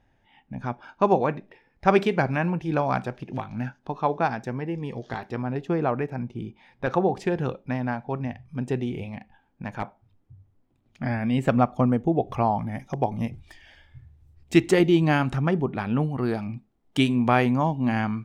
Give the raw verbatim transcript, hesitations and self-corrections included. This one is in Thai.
นะครับเขาบอกว่าถ้าไปคิดแบบนั้นบางทีเราอาจจะผิดหวังนะเพราะเขาก็อาจจะไม่ได้มีโอกาสจะมาได้ช่วยเราได้ทันทีแต่เขาบอกเชื่อเถอะในอนาคตเนี่ยมันจะดีเองอะนะครับอ่านี้สำหรับคนเป็นผู้ปกครองนะเขาบอกงี้จิตใจดีงามทำให้บุตรหลานรุ่งเรืองกิ่งใบงอกงาม